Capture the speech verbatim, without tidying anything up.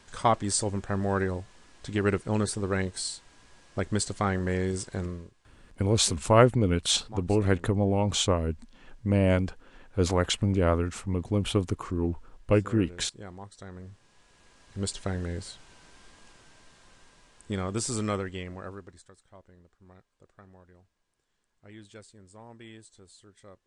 copies Sylvan Primordial to get rid of Illness of the Ranks, like Mystifying Maze and... In less than five minutes, the boat had come alongside, manned, as Lexman gathered from a glimpse of the crew, by so Greeks. Yeah, Mox Timing, Mystifying Maze. You know, this is another game where everybody starts copying the, prim the Primordial. I use Jesse and Zombies to search up